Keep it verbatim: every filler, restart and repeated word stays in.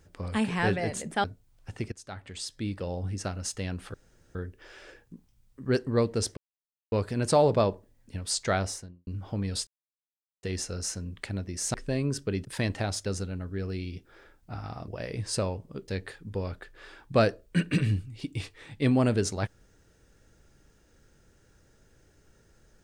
book. I haven't. It, it's, it's all- I think it's Doctor Spiegel. He's out of Stanford. Wrote this book, and it's all about, you know, stress and homeostasis and kind of these things, but he fantastic does it in a really uh, way. So thick book, but he, in one of his lectures,